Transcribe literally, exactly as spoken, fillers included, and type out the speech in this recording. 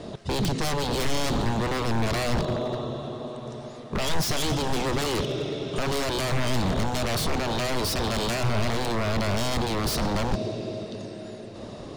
في كتاب الجهاد من بلوغ المرام. وعن سعيد بن جبير رضي الله عنه أن رسول الله صلى الله عليه وعلى آله وسلم